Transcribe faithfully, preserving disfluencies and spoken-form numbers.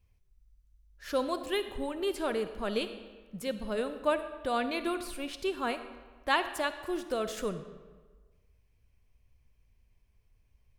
সমুদ্রে ঘূর্ণিঝড়ের ফলে যে ভয়ঙ্কর টর্নেডোর সৃষ্টি হয় তার চাক্ষুষ দর্শন